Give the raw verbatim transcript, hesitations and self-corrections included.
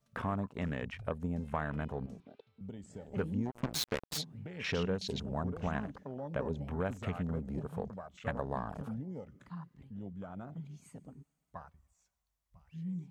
iconic image of the environmental movement. The view from space showed us as one planet that was breathtakingly beautiful and alive.